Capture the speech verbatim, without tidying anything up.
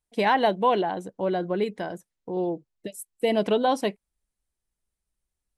que ah, las bolas o las bolitas, o pues, en otros lados se